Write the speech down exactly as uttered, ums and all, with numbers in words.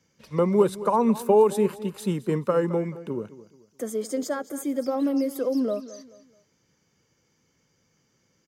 Man muss ganz vorsichtig sein beim Bäume umtun. Das ist dann statt, dass sie den Baum umlassen müssen.